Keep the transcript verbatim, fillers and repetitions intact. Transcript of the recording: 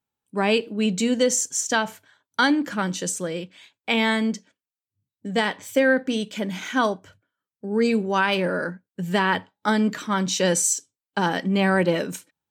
right? We do this stuff unconsciously, and that therapy can help rewire that unconscious uh, narrative